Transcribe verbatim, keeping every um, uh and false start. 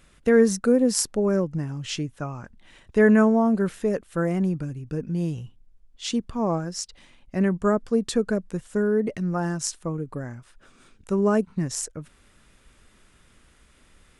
They're as good as spoiled now, she thought. They're no longer fit for anybody but me. She paused and abruptly took up the third and last photograph, the likeness of